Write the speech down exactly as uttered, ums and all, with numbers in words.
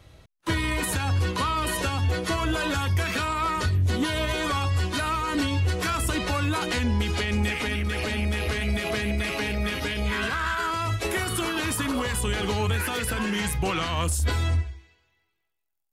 Pizza, pasta, ponla en la caja. Llévala a mi casa y ponla en mi pene, pene, pene, pene, pene, pene, pene. Ya, queso de sin hueso y algo de salsa en mis bolas.